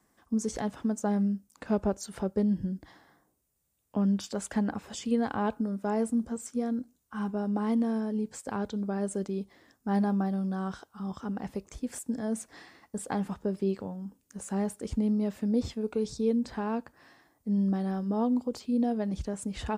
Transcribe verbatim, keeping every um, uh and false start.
um sich einfach mit seinem Körper zu verbinden. Und das kann auf verschiedene Arten und Weisen passieren, aber meine liebste Art und Weise, die meiner Meinung nach auch am effektivsten ist, ist einfach Bewegung. Das heißt, ich nehme mir für mich wirklich jeden Tag in meiner Morgenroutine, wenn ich das nicht schaffe,